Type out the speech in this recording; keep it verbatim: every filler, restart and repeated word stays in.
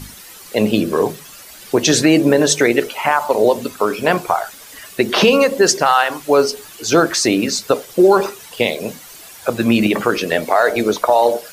in Hebrew, which is the administrative capital of the Persian Empire. The king at this time was Xerxes, the fourth king of the Medo-Persian Empire. He was called